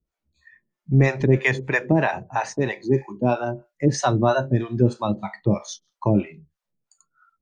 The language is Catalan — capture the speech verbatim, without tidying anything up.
Mentre que es prepara a ser executada, és salvada per un dels malfactors, Colin.